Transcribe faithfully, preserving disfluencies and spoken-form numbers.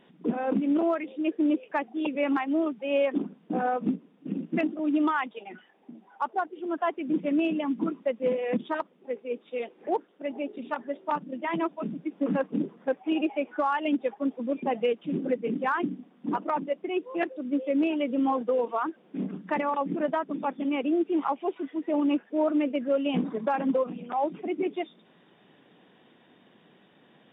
minori și nesemnificative, mai mult de uh, pentru imagine. Aproape jumătate din femeile în vârstă de șaptesprezece, optsprezece, șaptezeci și patru de ani au fost supuse hărțuirii sexuale începând cu vârsta de cincisprezece ani. Aproape trei sferturi din femeile din Moldova care au prădat un partener intim au fost supuse unei forme de violență. Doar în două mii nouăsprezece